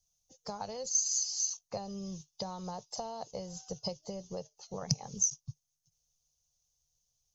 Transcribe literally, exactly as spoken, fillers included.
Goddess Skandamata is depicted with four hands.